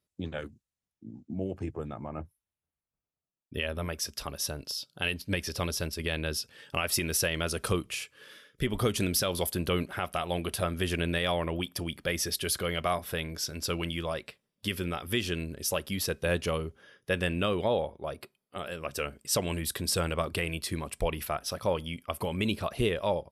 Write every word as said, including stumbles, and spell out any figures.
you know, more people in that manner. Yeah, that makes a ton of sense. And it makes a ton of sense again, as, and I've seen the same as a coach. People coaching themselves often don't have that longer term vision, and they are on a week to week basis just going about things. And so when you like give them that vision, it's like you said there, Joe, they then know, oh, like, uh, I don't know, someone who's concerned about gaining too much body fat. It's like, oh, you, I've got a mini cut here. Oh,